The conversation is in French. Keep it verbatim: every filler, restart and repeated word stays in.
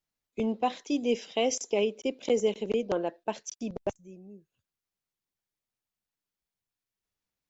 Une partie des fresques a été préservée dans la partie basse des murs.